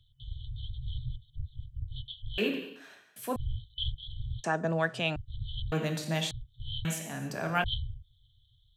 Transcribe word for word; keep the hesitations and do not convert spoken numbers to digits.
For I've been working with international and around